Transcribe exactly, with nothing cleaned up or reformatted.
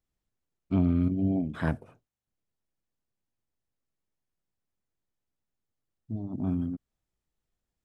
อืมครับอืม